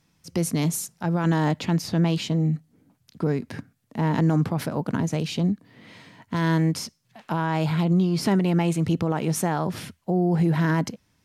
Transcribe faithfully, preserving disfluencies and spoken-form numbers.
business. I run a transformation group, uh, a non-profit organisation, and I had, knew so many amazing people like yourself, all who had